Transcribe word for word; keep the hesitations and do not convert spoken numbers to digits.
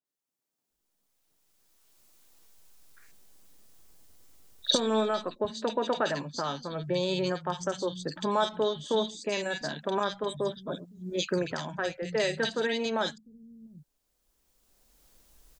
そのなんかコストコとかでもさ、その瓶入りのパスタソースってトマトソース系のやつだね。トマトソースと肉みたいなのが入ってて、じゃあそれにまあ、